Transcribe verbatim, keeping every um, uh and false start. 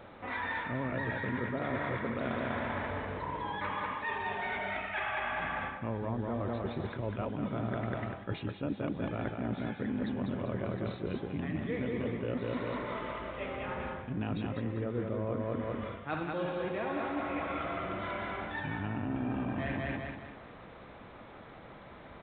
Alright, just bring her back, bring her back. Oh, wrong dog, so she called that one back. Or she sent that one back, now she's bringing this one dog out to sit. And now she brings the other dog. Have them both lay down? Uh,